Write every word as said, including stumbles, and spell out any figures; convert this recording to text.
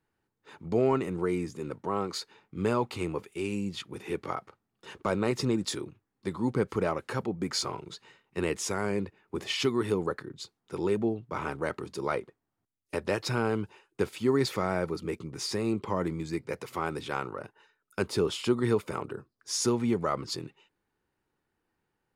Born and raised in the Bronx, Mel came of age with hip-hop. By nineteen eighty-two, the group had put out a couple big songs and had signed with Sugar Hill Records, the label behind Rapper's Delight. At that time, the Furious Five was making the same party music that defined the genre, until Sugar Hill founder Sylvia Robinson